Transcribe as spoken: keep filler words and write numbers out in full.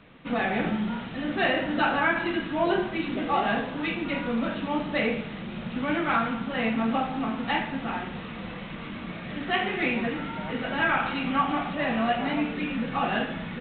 aquarium. And the first is that they're actually the smallest species of otter, so we can give them much more space to run around, play, and have lots and lots of exercise. The second reason is that they're actually not nocturnal like many species of otters,